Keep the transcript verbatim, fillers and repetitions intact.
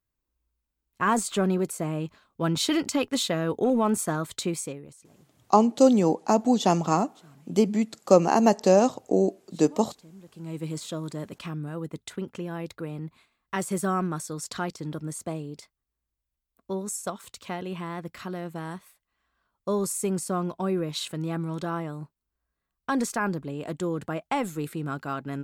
As Johnny would say, one shouldn't take the show or oneself too seriously. Antonio Abu-Jamra débute comme amateur au de Porto. Looking over his shoulder at the camera with a twinkly-eyed grin as his arm muscles tightened on the spade. All soft curly hair the colour of earth, all sing-song Irish from the Emerald Isle. Understandably adored by every female gardener